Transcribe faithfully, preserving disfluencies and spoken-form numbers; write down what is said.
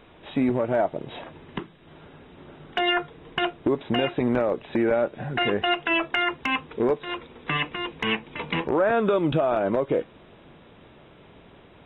see what happens. Oops, missing note. See that? Okay. Oops. Random time. Okay.